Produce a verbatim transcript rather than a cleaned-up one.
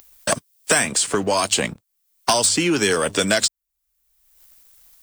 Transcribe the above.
Thanks for watching. I'll see you there at the next